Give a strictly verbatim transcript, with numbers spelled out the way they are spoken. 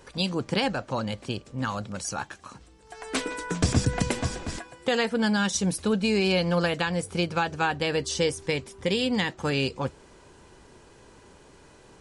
Knjigu treba poneti na odmor svakako. Telefon na našem studiju je nula jedan tri dva dva devet šest pet tri na koji